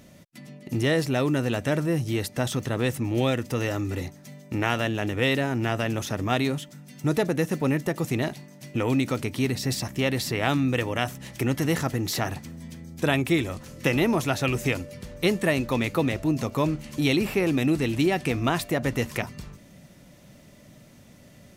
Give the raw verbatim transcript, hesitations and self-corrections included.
Ya es la una de la tarde y estás otra vez muerto de hambre. Nada en la nevera, nada en los armarios. No te apetece ponerte a cocinar. Lo único que quieres es saciar ese hambre voraz que no te deja pensar. Tranquilo, tenemos la solución. Entra en comecome punto com y elige el menú del día que más te apetezca.